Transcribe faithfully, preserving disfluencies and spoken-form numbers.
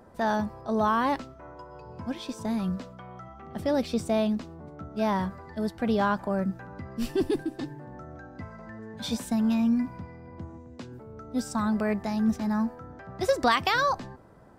uh, a lot. What is she saying? I feel like she's saying, yeah, it was pretty awkward. She's singing. Just songbird things, you know? This is Blackout?